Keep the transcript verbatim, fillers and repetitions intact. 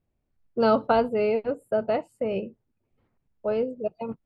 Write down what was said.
Não, fazer eu até sei. Pois é.